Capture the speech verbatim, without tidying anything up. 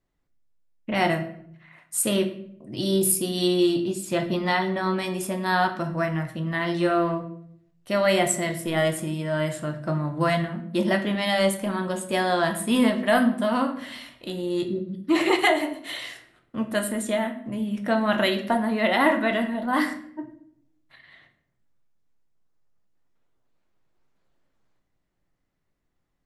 Claro, sí, y si, y si al final no me dice nada, pues bueno, al final yo, ¿qué voy a hacer si ha decidido eso? Es como, bueno, y es la primera vez que me han gosteado así de pronto, y entonces ya, y como reír para no llorar, pero es verdad.